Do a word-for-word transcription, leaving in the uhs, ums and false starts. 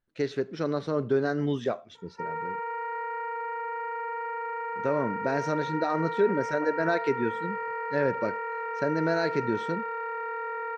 keşfetmiş. Ondan sonra dönen muz yapmış mesela böyle. Tamam mı? Ben sana şimdi anlatıyorum ya sen de merak ediyorsun. Evet bak sen de merak ediyorsun.